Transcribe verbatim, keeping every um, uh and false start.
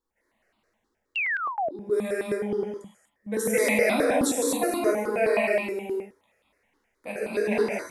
و- بس يعني أنا مش هشوفك بعد كده يعني كانت الدنيا